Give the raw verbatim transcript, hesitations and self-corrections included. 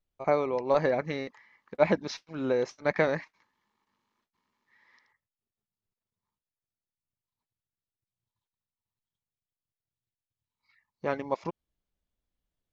بحاول والله يعني. الواحد مش فاهم السنة كمان. يعني المفروض